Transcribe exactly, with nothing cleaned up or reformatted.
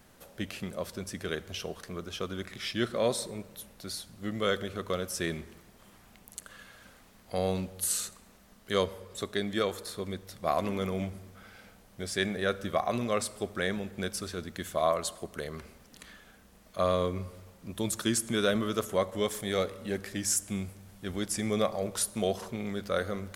Picken auf den Zigarettenschachteln, weil das schaut ja wirklich schier aus und das will man eigentlich auch gar nicht sehen. Und ja, so gehen wir oft so mit Warnungen um. Wir sehen eher die Warnung als Problem und nicht so sehr die Gefahr als Problem. Und uns Christen wird immer wieder vorgeworfen, ja, ihr Christen, ihr wollt immer nur Angst machen mit eurem